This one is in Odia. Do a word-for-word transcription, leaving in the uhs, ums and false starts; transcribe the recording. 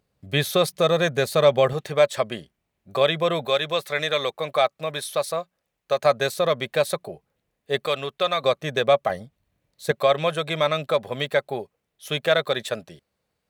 ବିଶ୍ୱସ୍ତରରେ ଦେଶର ବଢୁଥିବା ଛବି, ଗରିବରୁ ଗରିବ ଶ୍ରେଣୀର ଲୋକଙ୍କ ଆତ୍ମବିଶ୍ୱାସ ତଥା ଦେଶର ବିକାଶକୁ ଏକ ନୂତନ ଗତି ଦେବାପାଇଁ ସେ କର୍ମଯୋଗୀମାନଙ୍କ ଭୂମିକାକୁ ସ୍ୱୀକାର କରିଛନ୍ତି ।